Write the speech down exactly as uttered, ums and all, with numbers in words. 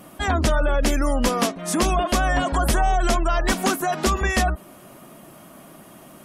Yangala ni luma. Shua maya kwa salonga nifuse tumie.